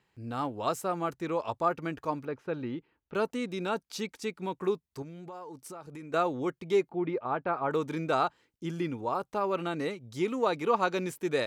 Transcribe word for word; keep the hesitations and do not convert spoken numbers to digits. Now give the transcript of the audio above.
ನಾವ್ ವಾಸ ಮಾಡ್ತಿರೋ ಅಪಾರ್ಟ್ಮೆಂಟ್ ಕಾಂಪ್ಲೆಕ್ಸಲ್ಲಿ ಪ್ರತಿದಿನ ಚಿಕ್ ಚಿಕ್ ಮಕ್ಳು ತುಂಬಾ ಉತ್ಸಾಹ್ದಿಂದ ಒಟ್ಗೆ ಕೂಡಿ ಆಟ ಆಡೋದ್ರಿಂದ ಇಲ್ಲಿನ್ ವಾತಾವರಣನೇ ಗೆಲುವಾಗಿರೋ ಹಾಗನ್ನಿಸ್ತಿದೆ.